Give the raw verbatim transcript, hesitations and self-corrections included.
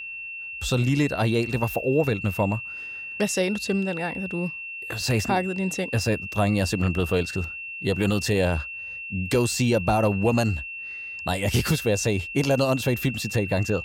på så lille et areal. Det var for overvældende for mig. Hvad sagde du til dem dengang, da du jeg sagde sådan, pakkede dine ting? Jeg sagde, drenge, jeg er simpelthen blevet forelsket. Jeg bliver nødt til at go see about a woman. Nej, jeg kan ikke huske, hvad jeg sagde. Et eller andet åndssvagt filmcitat garanteret.